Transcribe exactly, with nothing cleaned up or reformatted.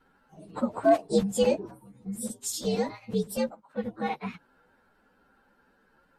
kuko ibyo byiciro bijya gukorwa